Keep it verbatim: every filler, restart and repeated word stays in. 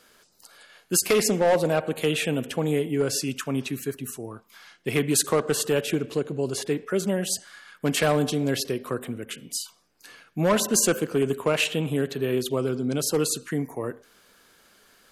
This case involves an application of twenty-eight U S C twenty-two fifty-four, the habeas corpus statute applicable to state prisoners when challenging their state court convictions. More specifically, the question here today is whether the Minnesota Supreme Court